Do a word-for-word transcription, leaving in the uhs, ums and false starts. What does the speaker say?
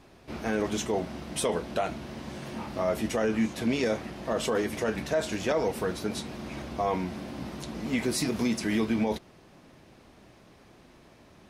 and it'll just go silver, done. Uh, if you try to do Tamiya, or sorry, if you try to do Testors yellow, for instance, um, you can see the bleed through. You'll do multiple.